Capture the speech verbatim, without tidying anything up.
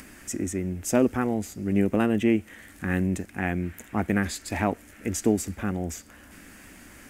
is in solar panels and renewable energy, and um, I've been asked to help install some panels